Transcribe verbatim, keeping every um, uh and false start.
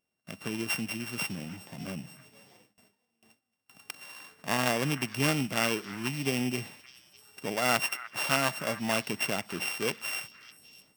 I pray this in Jesus' name. Amen. Uh, let me begin by reading the last half of Micah chapter six.